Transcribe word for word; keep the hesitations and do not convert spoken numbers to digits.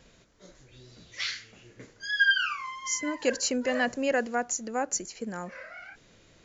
снукер чемпионат мира двадцать двадцать финал